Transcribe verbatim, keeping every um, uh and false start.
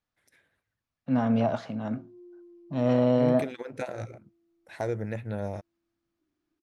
نعم يا أخي، نعم. ممكن آه، لو انت حابب ان احنا